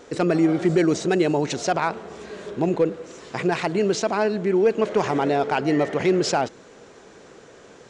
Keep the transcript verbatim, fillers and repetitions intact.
ثم اللي في باله ثمانيه ماهوش السبعه ممكن. احنا حالين من السبعه البيروات مفتوحه، معناها قاعدين مفتوحين من الساعه